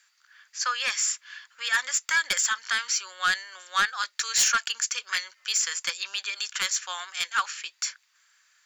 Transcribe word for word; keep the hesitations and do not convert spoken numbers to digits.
So yes, we understand that sometimes you want one or two striking statement pieces that immediately transform an outfit.